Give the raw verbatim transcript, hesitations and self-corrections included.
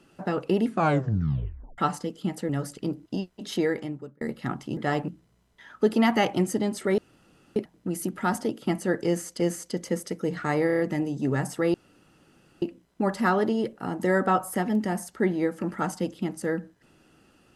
about eighty-five prostate cancer diagnosed in each year in Woodbury County. Looking at that incidence rate, we see prostate cancer is, is statistically higher than the U S rate. Mortality, uh, there are about seven deaths per year from prostate cancer.